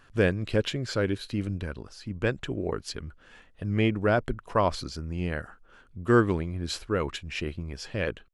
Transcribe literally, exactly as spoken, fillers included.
Then, catching sight of Stephen Dedalus, he bent towards him and made rapid crosses in the air, gurgling in his throat and shaking his head.